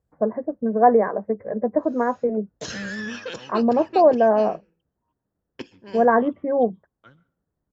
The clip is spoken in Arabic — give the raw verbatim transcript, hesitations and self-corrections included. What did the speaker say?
فالحصص مش غالية على فكرة. انت بتاخد معاه فين؟ على المنصة ولا ولا على اليوتيوب؟